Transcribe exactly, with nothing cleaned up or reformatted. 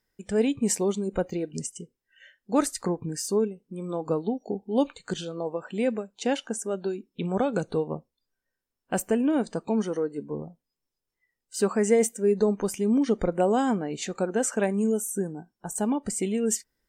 и творить несложные потребности. Горсть крупной соли, немного луку, ломтик ржаного хлеба, чашка с водой, и мура готова. Остальное в таком же роде было. Все хозяйство и дом после мужа продала она еще когда схоронила сына, а сама поселилась